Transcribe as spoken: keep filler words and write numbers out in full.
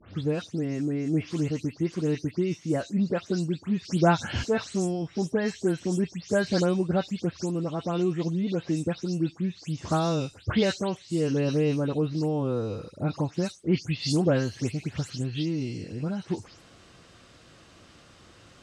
ouverte, mais mais mais il faut les répéter, il faut les répéter. Et s'il y a une personne de plus qui va faire son son test, son dépistage, sa mammographie, parce qu'on en aura parlé aujourd'hui, bah c'est une personne de plus qui sera euh, pris à temps si elle avait malheureusement euh, un cancer. Et puis sinon, bah c'est quelqu'un qui sera soulagé. Et, et voilà. Faut